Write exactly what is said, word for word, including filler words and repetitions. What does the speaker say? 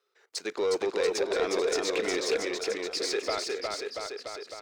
to the global data and analytics community to sit back, sit back, sit back, sit back, sit back.